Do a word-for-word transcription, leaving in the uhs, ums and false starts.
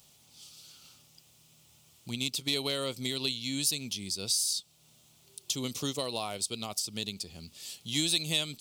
We need to be aware of merely using Jesus to improve our lives, but not submitting to him. Using him